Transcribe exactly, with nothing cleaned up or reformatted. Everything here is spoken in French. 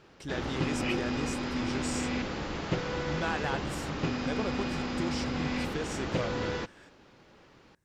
claviériste, pianiste qui est juste malade. N'importe quoi qui touche ou qui fait, c'est comme...